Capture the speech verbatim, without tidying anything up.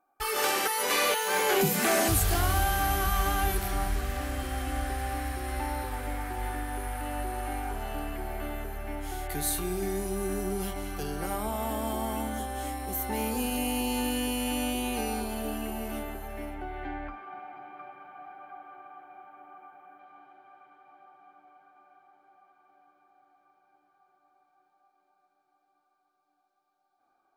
Cause you belong with me.